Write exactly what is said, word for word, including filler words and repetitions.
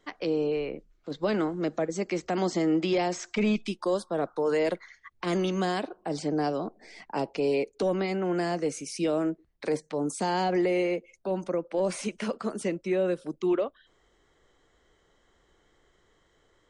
eh, pues bueno, me parece que estamos en días críticos para poder animar al Senado a que tomen una decisión responsable, con propósito, con sentido de futuro.